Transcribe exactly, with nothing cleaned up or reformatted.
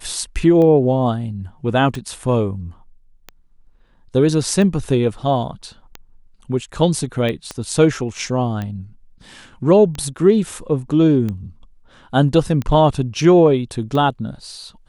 pure wine without its foam. There is a sympathy of heart which consecrates the social shrine, robs grief of gloom, and doth impart a joy to gladness,